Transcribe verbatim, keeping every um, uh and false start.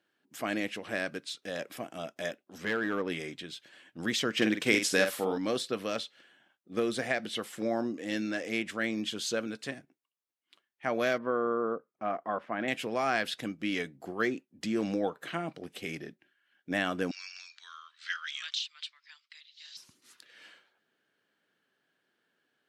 financial habits at uh, at very early ages. And research indicates that for most of us, those habits are formed in the age range of seven to ten. However, uh, our financial lives can be a great deal more complicated now than when we were very young. Much, much more complicated, yes.